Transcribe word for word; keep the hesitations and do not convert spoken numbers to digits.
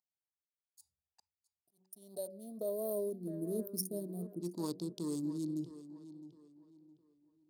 Kitinda mimba wao ni mrefu sana kuliko watoto wengine